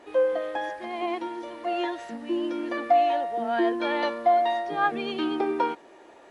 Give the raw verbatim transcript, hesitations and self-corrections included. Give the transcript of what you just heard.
Spins the wheel, swings the wheel while their foot's stirring.